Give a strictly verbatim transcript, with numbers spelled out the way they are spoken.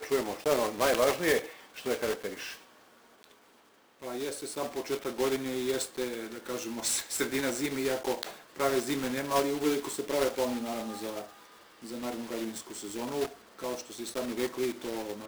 čujemo šta je najvažnije što je karakteriše. Pa jeste sam početak godine i jeste, da kažemo, sredina zime, iako prave zime nema, ali uveliko se prave planovi naravno za, za narednu građevinsku sezonu. Kao što ste sami rekli, to